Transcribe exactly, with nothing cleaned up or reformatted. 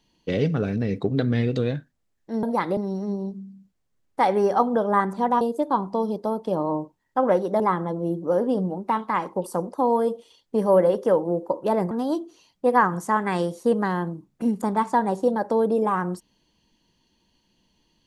dễ mà lại cái này cũng đam mê của tôi á. Ừ, đơn giản đi. Ừ, ừ. Tại vì ông được làm theo đam mê chứ còn tôi thì tôi kiểu lúc đấy chị đơn làm là vì bởi vì muốn trang trải cuộc sống thôi, vì hồi đấy kiểu cũng gia đình con ấy. Chứ còn sau này khi mà thành ra sau này khi mà tôi đi làm